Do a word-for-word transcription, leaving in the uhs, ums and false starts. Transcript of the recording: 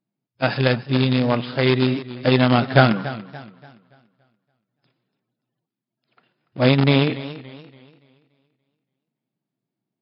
أهل الدين والخير أينما كانوا. وإني